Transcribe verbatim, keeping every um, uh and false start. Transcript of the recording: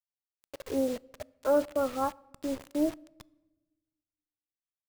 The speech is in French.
il entrera ici